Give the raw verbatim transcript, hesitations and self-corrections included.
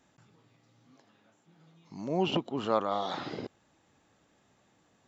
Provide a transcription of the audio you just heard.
музыку жара